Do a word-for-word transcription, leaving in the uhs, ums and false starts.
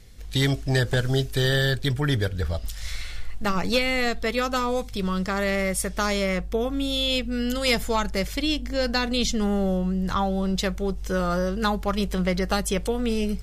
timp ne permite timpul liber, de fapt. Da, e perioada optimă în care se taie pomii, nu e foarte frig, dar nici nu au început, n-au pornit în vegetație pomii,